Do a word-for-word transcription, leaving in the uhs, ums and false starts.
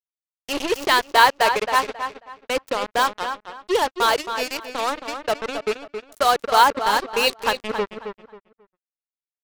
ਇਹ ਸ਼ਾਨਦਾਰ ਲੱਗ ਰਿਹਾ ਹੈ। ਮੈਂ ਚਾਹੁੰਦਾ ਹਾਂ ਕਿ ਅਲਮਾਰੀ ਮੇਰੇ ਸੌਣ ਦੇ ਕਮਰੇ ਵਿੱਚ ਸੌਜਵਾਦ ਨਾਲ ਮੇਲ ਖਾਂਦੀ ਹੋਵੇ।